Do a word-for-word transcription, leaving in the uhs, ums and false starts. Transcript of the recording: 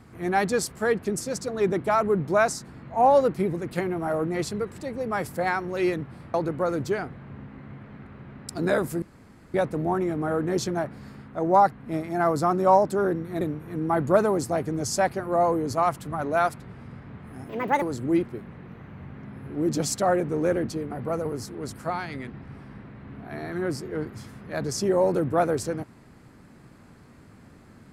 And I just prayed consistently that God would bless all the people that came to my ordination, but particularly my family and elder brother Jim. I'll never forget the morning of my ordination. I, I walked and, and I was on the altar, and, and, and my brother was like in the second row. He was off to my left. And my brother was weeping. We just started the liturgy, and my brother was, was crying. And, and it was, it was, you had to see your older brother sitting there.